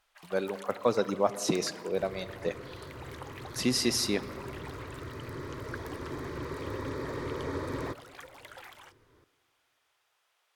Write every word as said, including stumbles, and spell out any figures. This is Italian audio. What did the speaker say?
Bello, un qualcosa di pazzesco, veramente. Sì, sì, sì.